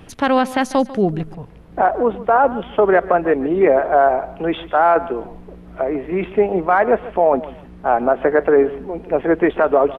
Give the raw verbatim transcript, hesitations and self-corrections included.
para o acesso ao público? Ah, os dados sobre a pandemia ah, no Estado ah, existem em várias fontes. Ah, na, Secretaria, na Secretaria Estadual de